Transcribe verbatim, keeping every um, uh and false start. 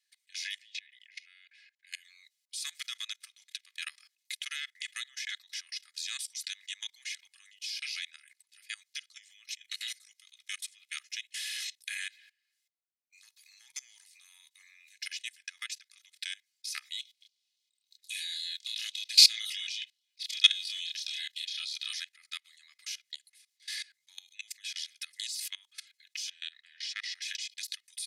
Jeżeli widzieli, że są wydawane produkty papierowe, które nie bronią się jako książka, w związku z tym nie mogą się obronić szerzej na rynku, trafiają tylko i wyłącznie do tej grupy odbiorców, odbiorczyń, no to mogą równocześnie wydawać te produkty sami do, do tych samych ludzi, wydają za mnie cztery pięć razy drożej, prawda, bo nie ma pośredników. Bo umówmy się, że wydawnictwo czy szersza sieć dystrybucji